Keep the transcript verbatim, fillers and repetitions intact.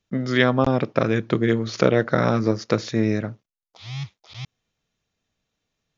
Zia Marta ha detto che devo stare a casa stasera.